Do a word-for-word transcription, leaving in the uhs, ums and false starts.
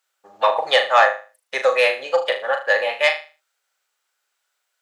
một góc nhìn thôi. Khi tôi nghe với góc nhìn của nó sẽ nghe khác.